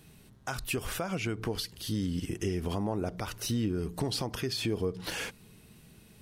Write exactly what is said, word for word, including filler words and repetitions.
Arthur Farge, pour ce qui est vraiment la partie euh, concentrée sur euh,